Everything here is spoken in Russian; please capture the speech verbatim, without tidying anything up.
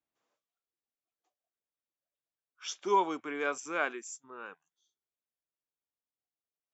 что вы привязались с нами